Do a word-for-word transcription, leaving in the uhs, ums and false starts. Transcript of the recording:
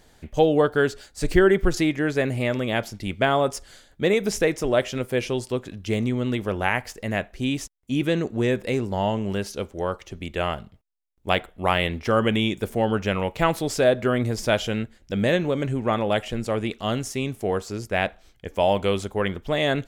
poll workers, security procedures, and handling absentee ballots. Many of the state's election officials looked genuinely relaxed and at peace, even with a long list of work to be done. Like Ryan Germany, the former general counsel, said during his session, the men and women who run elections are the unseen forces that, if all goes according to plan,